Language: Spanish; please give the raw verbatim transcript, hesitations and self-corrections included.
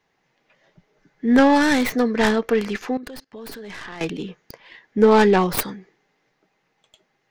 Noah es nombrado por el difunto esposo de Hayley, Noah Lawson.